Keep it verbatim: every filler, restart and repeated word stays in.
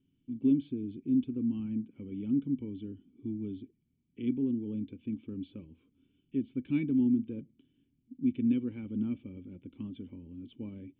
glimpses into the mind of a young composer who was able and willing to think for himself. It's the kind of moment that we can never have enough of at the concert hall, and that's why